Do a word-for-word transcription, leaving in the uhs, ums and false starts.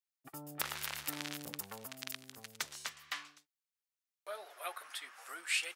Well, welcome to Brewshed